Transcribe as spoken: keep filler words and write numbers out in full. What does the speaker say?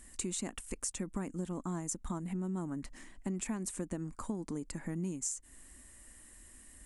Touchette fixed her bright little eyes upon him a moment, and transferred them coldly to her niece.